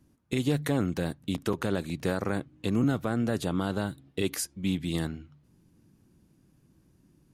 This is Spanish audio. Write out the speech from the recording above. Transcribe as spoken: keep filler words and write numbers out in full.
Ella canta y toca la guitarra en una banda llamada Ex Vivian.